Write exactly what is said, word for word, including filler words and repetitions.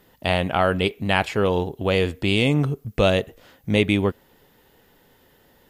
and our na- natural way of being, but maybe we're